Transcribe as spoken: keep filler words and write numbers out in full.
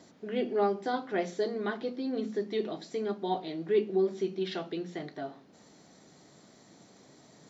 Gibraltar Crescent, Marketing Institute of Singapore and Great World City Shopping Centre.